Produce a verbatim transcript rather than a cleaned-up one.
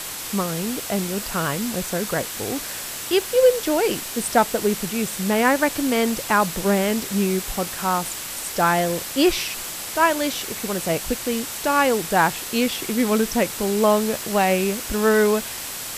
mind and your time. We're so grateful. If you enjoy the stuff that we produce, may I recommend our brand new podcast, Style-ish. Stylish, if you want to say it quickly, style-ish, if you want to take the long way through.